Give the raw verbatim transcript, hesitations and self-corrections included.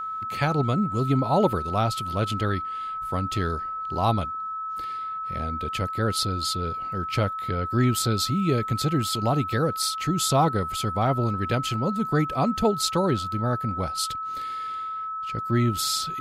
cattleman William Oliver, the last of the legendary frontier lawmen. And uh, Chuck Garrett says, uh, or Chuck uh, Greaves says, he uh, considers Lottie Garrett's true saga of survival and redemption one of the great untold stories of the American West. Chuck Greaves